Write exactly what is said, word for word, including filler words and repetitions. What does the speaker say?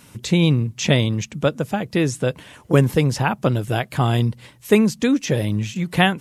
routine changed. But the fact is that when things happen of that kind, things do change. You can't